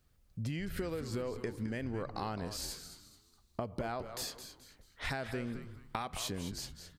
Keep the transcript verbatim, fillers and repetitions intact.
Do you feel as though if men were honest about having options